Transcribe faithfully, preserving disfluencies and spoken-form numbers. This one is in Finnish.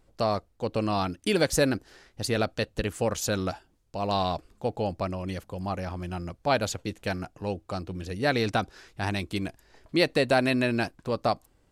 ottaa kotonaan Ilveksen ja siellä Petteri Forsell palaa kokoonpanoon I F K Maarianhaminan paidassa pitkän loukkaantumisen jäljiltä ja hänenkin mietteitään ennen tuota